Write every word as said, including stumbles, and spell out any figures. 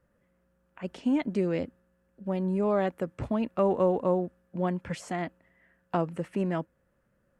I can't do it when you're at the zero point zero zero zero one percent of the female